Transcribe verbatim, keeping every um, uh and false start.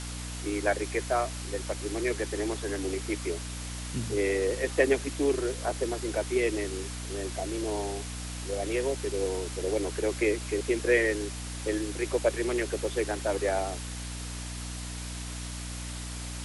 y la riqueza del patrimonio que tenemos en el municipio. Uh-huh. eh, este año Fitur hace más hincapié en el, en el camino lebaniego, pero, pero bueno, creo que, que siempre el, el rico patrimonio que posee Cantabria